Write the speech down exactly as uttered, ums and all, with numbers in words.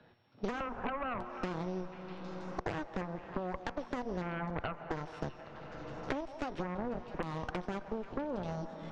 Well, hello, friends. Welcome to episode nine of Gossip. Thanks for joining us today as I continue